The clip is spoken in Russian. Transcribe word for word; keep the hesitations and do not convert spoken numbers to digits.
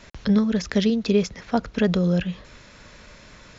ну расскажи интересный факт про доллары